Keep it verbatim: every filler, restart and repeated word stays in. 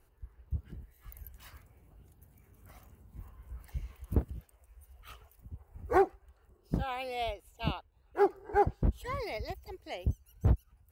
Charlotte, stop. Charlotte, let them play.